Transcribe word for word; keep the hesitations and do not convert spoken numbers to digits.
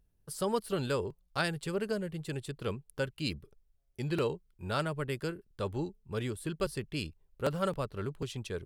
సంవత్సరంలో ఆయన చివరగా నటించిన చిత్రం తర్కీబ్, ఇందులో నానా పటేకర్, తబూ మరియు శిల్పా శెట్టి ప్రధాన పాత్రలు పోషించారు.